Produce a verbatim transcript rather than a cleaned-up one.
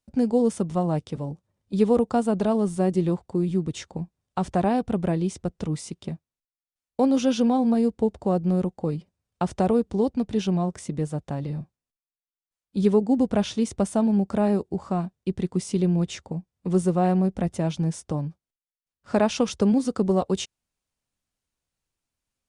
Голос обволакивал, его рука задрала сзади легкую юбочку, а вторая пробрались под трусики. Он уже сжимал мою попку одной рукой, а второй плотно прижимал к себе за талию. Его губы прошлись по самому краю уха и прикусили мочку, вызывая мой протяжный стон. Хорошо, что музыка была очень